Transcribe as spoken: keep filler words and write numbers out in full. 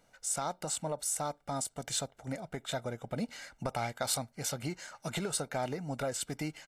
सात दशमलव सात पाँच प्रतिशत पुग्ने अपेक्षा गरेको पनि बताएका छन्। यसअघि अघिल्लो सरकारले मुद्रास्फीति